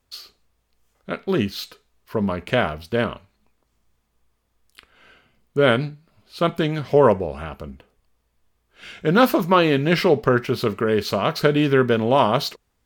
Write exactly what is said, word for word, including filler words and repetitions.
at least from my calves down. Then something horrible happened. Enough of my initial purchase of gray socks had either been lost